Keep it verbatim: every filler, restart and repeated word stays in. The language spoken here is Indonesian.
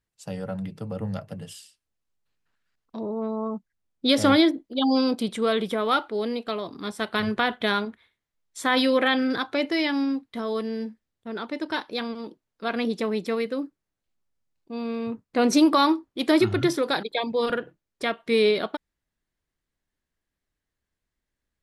sayuran gitu baru nggak pedes. Oh, ya Kayak soalnya yang dijual di Jawa pun nih kalau masakan Padang, sayuran apa itu yang daun daun apa itu Kak yang warna hijau-hijau itu? Hmm, daun singkong. Itu aja pedes Mhm. loh Kak dicampur cabe apa?